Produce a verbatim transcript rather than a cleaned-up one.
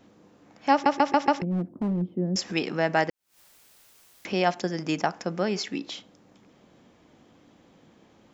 Health, health, health, health insurance rate whereby the pay after the deductible is reached.